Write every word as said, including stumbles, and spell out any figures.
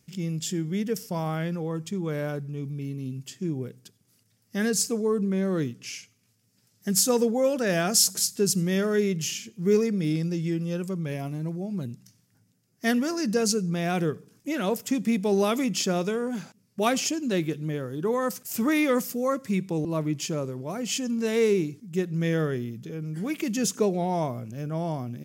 to redefine or to add new meaning to it. And it's the word marriage. And so the world asks, does marriage really mean the union of a man and a woman? And really, does it matter? You know, if two people love each other, why shouldn't they get married? Or if three or four people love each other, why shouldn't they get married? And we could just go on and on.